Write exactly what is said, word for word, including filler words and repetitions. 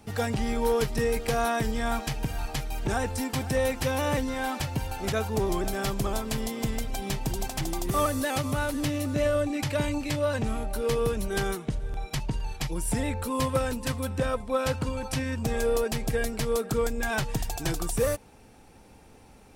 ukangiwotekanya nati kutekanya nikakuona mami ona mami leo nikangiwa nogona usiku bantu kutabwa kuti leo nikangiwa gona na kuse